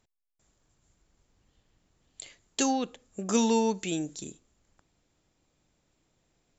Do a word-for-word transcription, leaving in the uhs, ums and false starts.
тут глупенький